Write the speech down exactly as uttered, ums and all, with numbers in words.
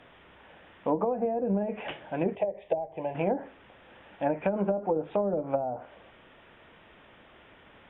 We'll go ahead and make a new text document here, and it comes up with a sort of uh,